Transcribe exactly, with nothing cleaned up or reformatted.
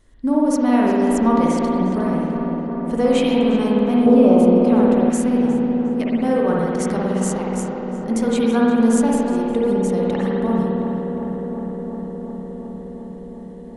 Nor was Mary less modest than brave, for though she had remained many years in the character of a sailor, yet no one had discovered her sex, until she was under the necessity of doing so to Anne Bonny.